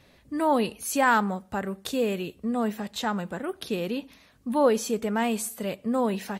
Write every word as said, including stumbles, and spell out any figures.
Noi siamo parrucchieri, noi facciamo i parrucchieri, voi siete maestre, noi facciamo